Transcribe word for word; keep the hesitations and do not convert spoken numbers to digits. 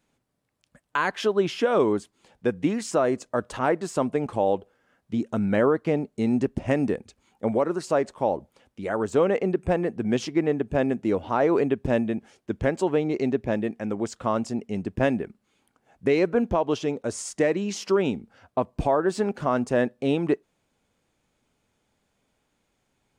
actually shows that these sites are tied to something called the American Independent. And what are the sites called? The Arizona Independent, the Michigan Independent, the Ohio Independent, the Pennsylvania Independent, and the Wisconsin Independent. They have been publishing a steady stream of partisan content aimed at